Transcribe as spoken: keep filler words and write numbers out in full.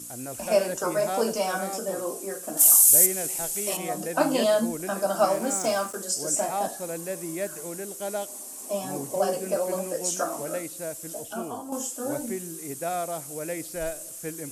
headed directly down into their little ear canal. And again, I'm going to hold this down for just a second and let it get a little bit stronger. I'm almost through.